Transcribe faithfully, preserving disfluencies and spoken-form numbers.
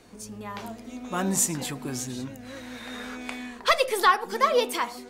için geldim. Ben de seni çok özledim. Hadi kızlar bu kadar yeter.